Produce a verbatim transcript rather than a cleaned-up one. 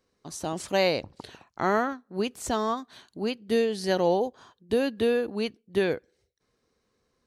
sans frais. un huit cents huit cent vingt deux deux deux huit deux.